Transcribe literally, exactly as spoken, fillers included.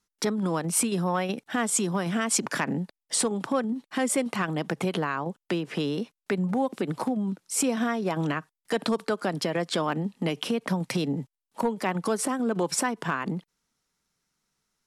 จํานวนสี่ร้อยห้าสิบ สี่ร้อยห้าสิบคันส่งผลให้เส้นทางในประเทศลาวเปเพเป็นบวกเป็นคุ้มเสียหายอย่างหนักกระทบต่อการจราจรในเขตท้องถิ่นโครงการก่อสร้างระบบสายผ่าน